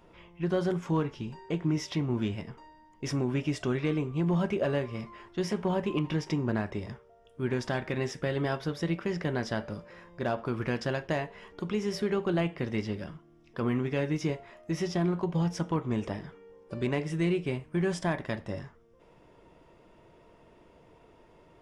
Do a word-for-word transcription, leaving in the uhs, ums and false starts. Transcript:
दो हज़ार चार की एक मिस्ट्री मूवी है। इस मूवी की स्टोरी टेलिंग ये बहुत ही अलग है, जो इसे बहुत ही इंटरेस्टिंग बनाती है। वीडियो स्टार्ट करने से पहले मैं आप सबसे रिक्वेस्ट करना चाहता हूँ, अगर आपको वीडियो अच्छा लगता है तो प्लीज़ इस वीडियो को लाइक कर दीजिएगा, कमेंट भी कर दीजिए, जिससे चैनल को बहुत सपोर्ट मिलता है। तो बिना किसी देरी के वीडियो स्टार्ट करते हैं।